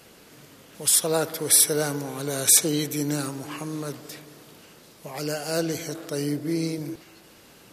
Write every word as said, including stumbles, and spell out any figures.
والصلاة والسلام على سيدنا محمد وعلى آله الطيبين